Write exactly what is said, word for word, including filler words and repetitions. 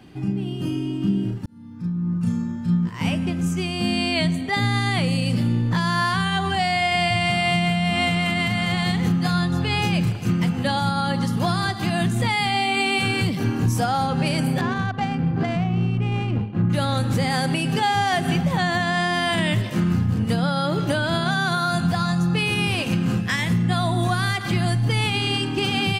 I can see us dying away. Don't speak, I know just what you're saying. So be stop explaining. Don't tell me cause it hurt. No, no, don't speak, I know what you're thinking.